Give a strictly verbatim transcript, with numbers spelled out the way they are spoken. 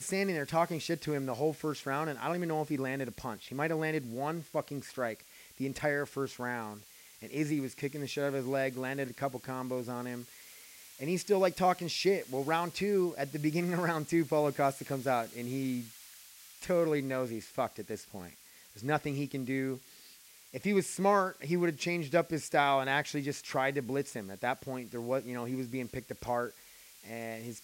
standing there talking shit to him the whole first round, and I don't even know if he landed a punch. He might have landed one fucking strike the entire first round. And Izzy was kicking the shit out of his leg, landed a couple combos on him. And he's still, like, talking shit. Well, round two, at the beginning of round two, Paulo Costa comes out, and he totally knows he's fucked at this point. There's nothing he can do. If he was smart, he would have changed up his style and actually just tried to blitz him. At that point, there was, you know, he was being picked apart, and his